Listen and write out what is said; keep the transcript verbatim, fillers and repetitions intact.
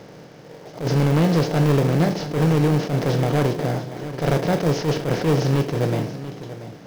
Els monuments estan il·luminats per una llum fantasmagòrica que retrata els seus perfils nítidament.